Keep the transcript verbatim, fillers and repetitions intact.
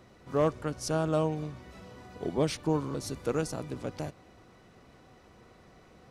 رد رسالة وبشكر ست الرئيس عبد الفتاح